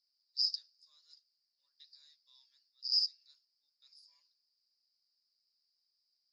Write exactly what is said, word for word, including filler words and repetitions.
His stepfather, Mordecai Bauman, was a singer who performed